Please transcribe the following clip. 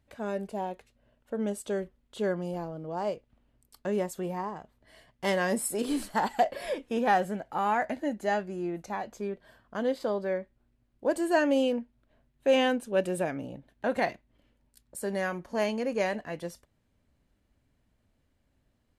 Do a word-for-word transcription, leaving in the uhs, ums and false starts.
contact for Mister Jeremy Allen White? Oh, yes, we have. And I see that he has an R and a W tattooed on his shoulder. What does that mean? Fans, what does that mean? Okay, so now I'm playing it again. I just